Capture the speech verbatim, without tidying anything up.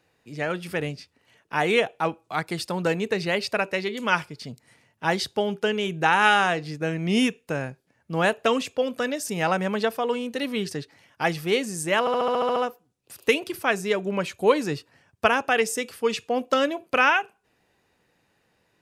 Já é o diferente. Aí, a, a questão da Anitta já é estratégia de marketing. A espontaneidade da Anitta não é tão espontânea assim. Ela mesma já falou em entrevistas. Às vezes, ela tem que fazer algumas coisas para parecer que foi espontâneo, para